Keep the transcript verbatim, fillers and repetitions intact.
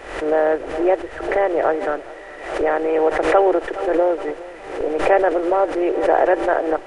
الازدياد السكاني أيضا يعني وتطور التكنولوجي. يعني كان بالماضي إذا أردنا أن